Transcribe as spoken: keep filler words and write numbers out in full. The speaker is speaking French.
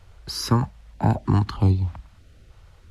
cent à Montreuil